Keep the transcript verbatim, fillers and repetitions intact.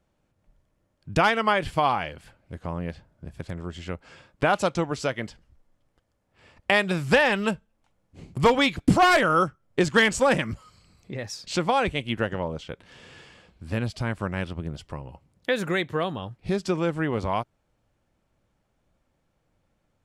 Dynamite five. They're calling it the fifth anniversary show. That's October second. And then, the week prior is Grand Slam. Yes. Shivani can't keep track of all this shit. Then it's time for a Nigel McGuinness promo. It was a great promo. His delivery was awesome.